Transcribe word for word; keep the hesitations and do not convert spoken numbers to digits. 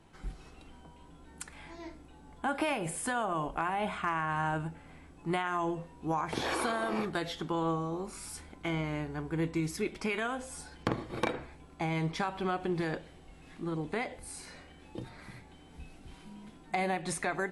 Okay, so I have now washed some vegetables and I'm gonna do sweet potatoes and chopped them up into little bits. And I've discovered